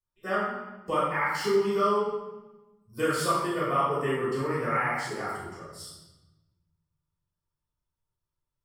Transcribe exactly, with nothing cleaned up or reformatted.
them. But actually, though, there's something about what they were doing that I actually have to address.